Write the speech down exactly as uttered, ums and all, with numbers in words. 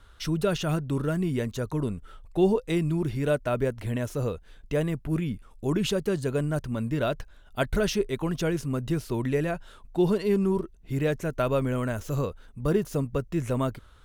शुजा शाह दुर्रानी यांच्याकडून कोह ए नूर हिरा ताब्यात घेण्यासह त्याने पुरी, ओडिशाच्या जगन्नाथ मंदिरात अठराशे एकोणचाळीस मध्ये सोडलेल्या कोहएनूर हिऱ्याचा ताबा मिळवण्यासह बरीच संपत्ती जमा केली.